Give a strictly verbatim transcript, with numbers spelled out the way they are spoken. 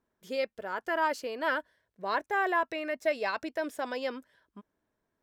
ध्ये प्रातराशेन वार्तालापेन च यापितं समयं